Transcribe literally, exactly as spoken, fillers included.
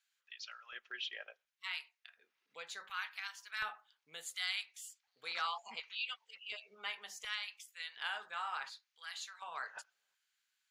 These, I really appreciate it. Hey, what's your podcast about? Mistakes. We all, if you don't think you can make mistakes, then, oh gosh, bless your heart.